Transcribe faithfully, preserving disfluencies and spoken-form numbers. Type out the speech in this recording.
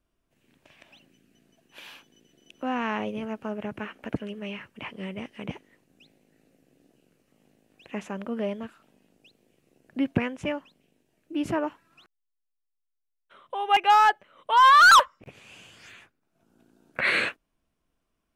Wah, ini level berapa? empat ke lima ya. Udah gak ada, gak ada. Perasaanku gak enak. Di pensil. Bisa loh. Oh my god. Oh!